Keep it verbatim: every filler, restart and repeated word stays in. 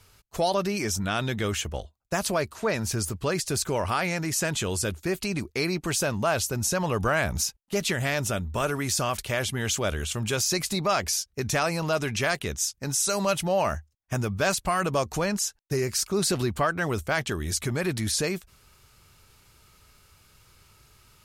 Quality is non-negotiable. That's why Quince is the place to score high-end essentials at fifty to eighty percent less than similar brands. Get your hands on buttery soft cashmere sweaters from just sixty bucks, Italian leather jackets, and so much more. And the best part about Quince, they exclusively partner with factories committed to safe,